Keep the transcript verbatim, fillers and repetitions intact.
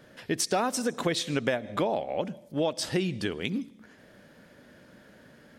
It starts as a question about God, what's he doing?